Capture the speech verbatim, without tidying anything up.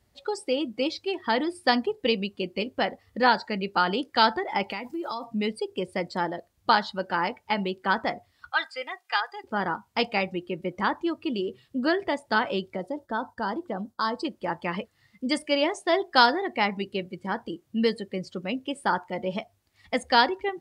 से देश के हर उस संगीत प्रेमी के दिल पर राज करने वाले कादर एकेडमी ऑफ म्यूजिक के संचालक पार्श्व गायक एम ए कादर और जिनत कादर द्वारा एकेडमी के विद्यार्थियों के लिए गुलदस्ता एक गजल का कार्यक्रम आयोजित किया गया है, जिसके रिहर्सल कादर एकेडमी के विद्यार्थी म्यूजिक इंस्ट्रूमेंट के साथ कर रहे हैं। इस कार्यक्रम